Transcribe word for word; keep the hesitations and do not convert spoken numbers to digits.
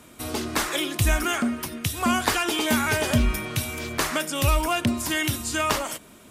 التمع ما خلى عين ما تروت الجرح